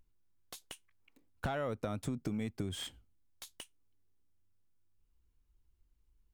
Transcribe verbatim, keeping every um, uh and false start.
carrot and two tomatoes.